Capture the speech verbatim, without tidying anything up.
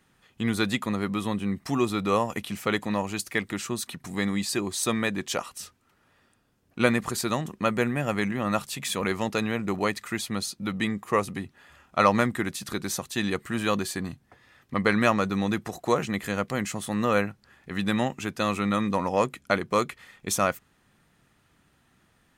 Il nous a dit qu'on avait besoin d'une poule aux œufs d'or et qu'il fallait qu'on enregistre quelque chose qui pouvait nous hisser au sommet des charts. L'année précédente, ma belle-mère avait lu un article sur les ventes annuelles de White Christmas de Bing Crosby, alors même que le titre était sorti il y a plusieurs décennies. Ma belle-mère m'a demandé pourquoi je n'écrirais pas une chanson de Noël. Évidemment, j'étais un jeune homme dans le rock à l'époque, et ça rêve.